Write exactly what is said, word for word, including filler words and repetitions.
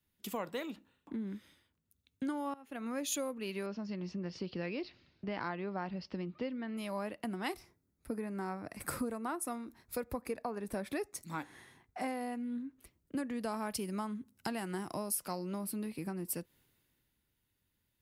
ikke får det til. Mm. Nå fremover så blir det jo sannsynligvis en del sykedager. Det er det jo hver høst og vinter, men i år enda mer, på grunn av korona, som for pokker aldri tar slutt. Nei. Um, når du da har Tidemann alene og skal noe som du ikke kan utsette,